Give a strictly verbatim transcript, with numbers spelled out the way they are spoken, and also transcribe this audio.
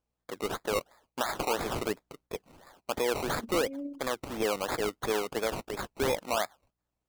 テストを、まあ、放出するって言って、まあ、提出して、その企業の承継を手助けして、まあ、